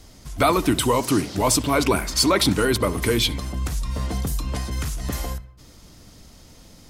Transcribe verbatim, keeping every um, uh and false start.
Valid through twelve three while supplies last. Selection varies by location.